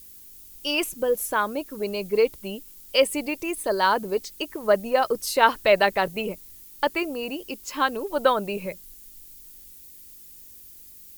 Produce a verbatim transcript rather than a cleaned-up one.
ਇਸ balsamic vinaigrette ਦੀ ਐੱਸਿਡਿਟੀ salad ਵਿੱਚ ਇੱਕ ਵਧੀਆ ਉਤਸ਼ਾਹ ਪੈਦਾ ਕਰਦੀ ਹੈ ਅਤੇ ਮੇਰੀ ਇੱਛਾ ਨੂੰ ਵਧਾਉਂਦੀ ਹੈ।